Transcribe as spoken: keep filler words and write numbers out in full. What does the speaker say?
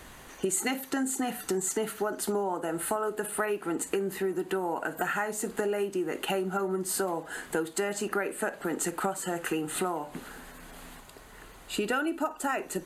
He sniffed and sniffed and sniffed once more, then followed the fragrance in through the door of the house of the lady that came home and saw those dirty great footprints across her clean floor. She'd only popped out to